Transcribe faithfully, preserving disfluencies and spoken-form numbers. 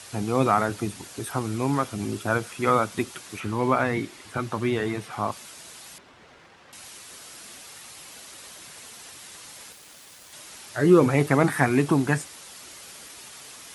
عشان يقعد على الفيسبوك، يصحى من النوم عشان مش عارف يقعد على التيك توك، مش اللي هو بقى ي- انسان طبيعي يصحى. ايوه، ما هي كمان خليته مكسل.